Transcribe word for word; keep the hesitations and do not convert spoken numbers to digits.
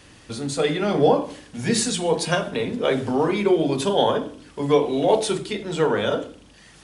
And say, you know what, this is what's happening. They breed all the time. We've got lots of kittens around.